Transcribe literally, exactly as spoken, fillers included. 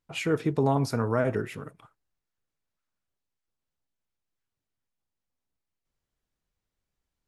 Not sure if he belongs in a writer's room.